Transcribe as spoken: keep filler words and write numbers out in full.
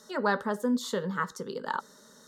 Your web presence shouldn't have to be that.